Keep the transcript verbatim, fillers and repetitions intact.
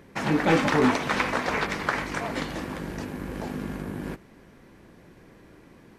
संकल्प होना चाहिए।